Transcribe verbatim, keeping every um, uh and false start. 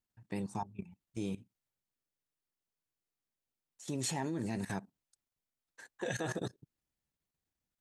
เป็นความเห็นดีทีมแชมป์เหมือนกันครับ